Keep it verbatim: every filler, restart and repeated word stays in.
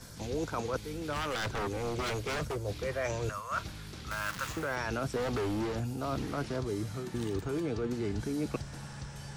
Muốn không có tiếng đó là thường An Giang kéo thêm một cái răng nữa là tính ra nó sẽ bị nó nó sẽ bị hư nhiều thứ nha cô chú gì. Thứ nhất là